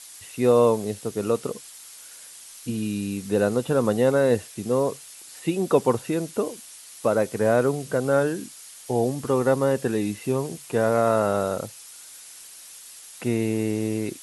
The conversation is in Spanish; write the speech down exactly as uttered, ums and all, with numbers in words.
y esto que el otro. Y de la noche a la mañana destinó cinco por ciento para crear un canal o un programa de televisión que haga que,